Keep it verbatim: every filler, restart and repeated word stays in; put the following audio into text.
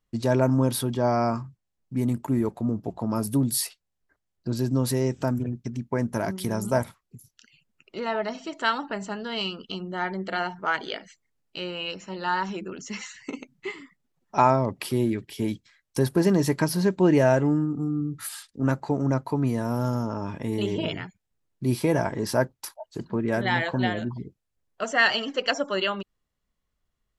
y ya el almuerzo ya viene incluido como un poco más dulce. Entonces no sé también qué tipo de entrada quieras Mm, dar. La verdad es que estábamos pensando en, en dar entradas varias, eh, saladas y dulces. Ah, ok, ok. Entonces, pues en ese caso se podría dar un, un- una, co- una comida eh, Ligera, ligera, exacto. Se podría dar una claro, comida claro. ligera. O sea, en este caso podría omitir.